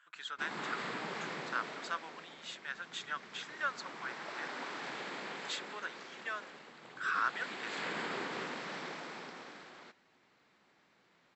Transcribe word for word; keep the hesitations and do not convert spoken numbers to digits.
기소된 장모 중사 형사법원이 이 심에서 징역 칠 년 선고했는데 이 심보다 이 년 감형이 됐습니다.